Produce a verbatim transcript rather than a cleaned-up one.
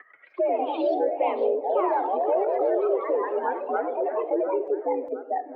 Family.